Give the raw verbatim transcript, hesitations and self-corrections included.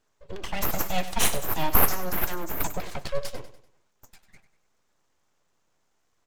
Versus their faces, their sound sounds significantly.